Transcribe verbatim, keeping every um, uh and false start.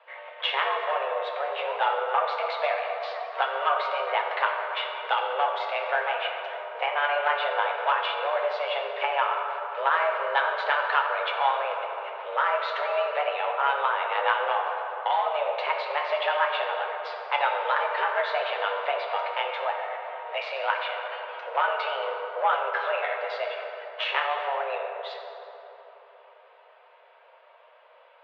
Channel four News brings you the most experience, the most in-depth coverage, the most information. Then on election night, watch your decision pay off. Live non-stop coverage all evening. Live streaming video online and on mobile. All new text message election alerts. And a live conversation on Facebook and Twitter. This election, one team, one clear decision. Channel four News.